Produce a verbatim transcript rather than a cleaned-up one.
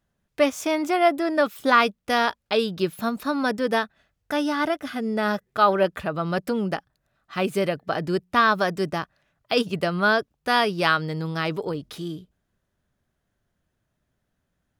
Passenger ꯑꯗꯨꯅ ꯐ꯭ꯂꯥꯏꯠꯇ ꯑꯩꯒꯤ ꯐꯝꯐꯝ ꯑꯗꯨꯗ ꯀꯌꯥꯔꯛ ꯍꯟꯅ ꯀꯥꯎꯔꯛꯈ꯭ꯔꯕ ꯃꯇꯨꯡꯗ ꯍꯥꯏꯖꯔꯛꯄ ꯑꯗꯨ ꯇꯥꯕ ꯑꯗꯨꯗ ꯑꯩꯒꯤꯗꯃꯛꯇ ꯌꯥꯝꯅ ꯅꯨꯡꯉꯥꯏꯕ ꯑꯣꯏꯈꯤ ꯫